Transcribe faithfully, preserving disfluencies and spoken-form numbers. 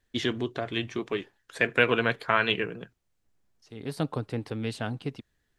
Dice buttarli giù, poi sempre con le meccaniche. Quindi. Sì, io sono contento invece anche tipo.